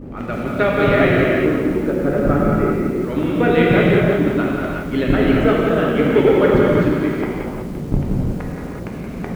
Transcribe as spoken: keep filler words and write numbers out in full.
அந்த முட்டா பையன் கொடுத்த கதை தாங்கிட்டு ரொம்ப லேட்டாக கொடுத்தாங்க. இல்லைன்னா எக்ஸாம் நான் எப்பவோ படிச்சு படிச்சுட்டு